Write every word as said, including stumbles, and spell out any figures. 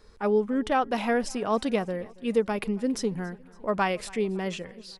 I will root out the heresy altogether, either by convincing her or by extreme measures.